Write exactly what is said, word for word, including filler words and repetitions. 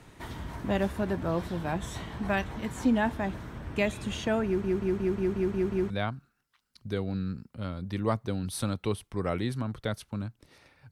better for the both of us. But it's enough, I guess, to show you, you, you, you, you, you, you, you. Da, de un uh, diluat de un sănătos pluralism, am putea spune.